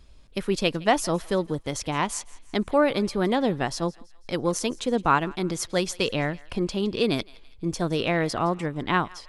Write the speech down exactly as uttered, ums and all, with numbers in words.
If we take a vessel filled with this gas and pour it into another vessel, it will sink to the bottom and displace the air contained in it until the air is all driven out.